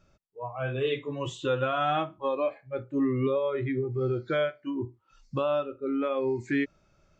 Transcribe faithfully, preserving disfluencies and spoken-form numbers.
Waalaikumsalam warahmatullahi wabarakatuh. Barakallahu fiik.